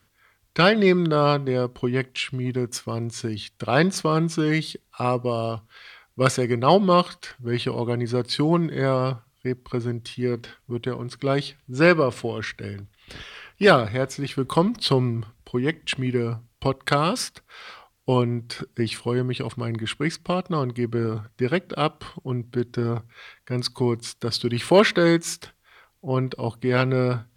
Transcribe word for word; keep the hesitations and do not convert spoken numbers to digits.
Teilnehmender der Projektschmiede zwanzig dreiundzwanzig, aber was er genau macht, welche Organisation er repräsentiert, wird er uns gleich selber vorstellen. Ja, herzlich willkommen zum Projektschmiede-Podcast und ich freue mich auf meinen Gesprächspartner und gebe direkt ab und bitte ganz kurz, dass du dich vorstellst und auch gerne